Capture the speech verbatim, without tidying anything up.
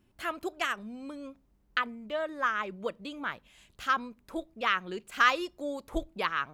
ทำทุกอย่างมึง underline wording ใหม่ทำทุกอย่างหรือใช้กูทุกอย่าง